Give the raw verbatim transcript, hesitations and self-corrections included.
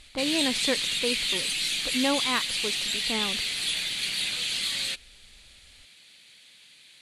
Diana searched faithfully, but no axe was to be found.